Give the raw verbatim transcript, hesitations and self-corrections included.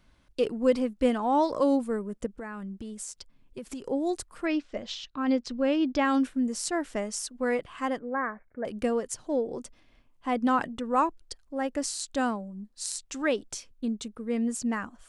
It would have been all over with the brown beast if the old crayfish, on its way down from the surface where it had at last let go its hold, had not dropped like a stone straight into Grim's mouth.